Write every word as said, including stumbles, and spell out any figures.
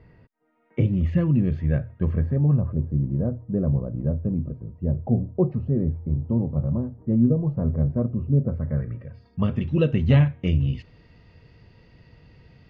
En ISAE Universidad te ofrecemos la flexibilidad de la modalidad semipresencial. Con ocho sedes en todo Panamá, te ayudamos a alcanzar tus metas académicas. Matricúlate ya en ISAE.